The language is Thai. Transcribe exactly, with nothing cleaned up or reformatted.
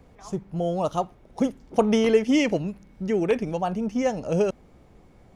สิบโมงเหรอครับคุยพอดีเลยพี่ผมอยู่ได้ถึงประมาณเที่ยงเที่ยงเออ